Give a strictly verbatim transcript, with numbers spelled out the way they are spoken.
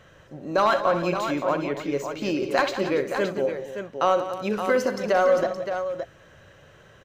Not on YouTube, on your P S P. It's actually very simple. Um, you first have to download that.